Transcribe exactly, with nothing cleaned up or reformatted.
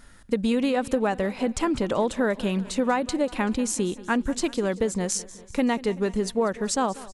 The beauty of the weather had tempted Old Hurricane to ride to the county seat on particular business, connected with his ward herself.